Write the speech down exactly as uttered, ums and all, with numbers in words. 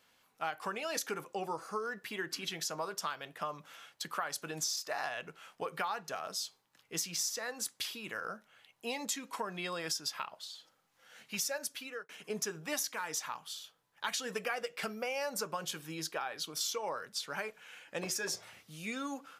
Uh, Cornelius could have overheard Peter teaching some other time and come to Christ, but instead, what God does is he sends Peter into Cornelius's house. He sends Peter into this guy's house. Actually, the guy that commands a bunch of these guys with swords, right? And he says, you